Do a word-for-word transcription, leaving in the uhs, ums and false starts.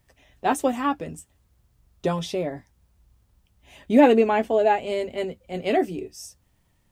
That's what happens. Don't share. You have to be mindful of that in, in, in interviews.